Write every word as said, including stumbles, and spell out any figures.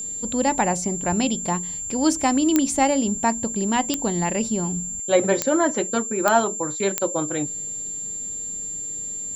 futura para Centroamérica, que busca minimizar el impacto climático en la región. La inversión al sector privado, por cierto, contra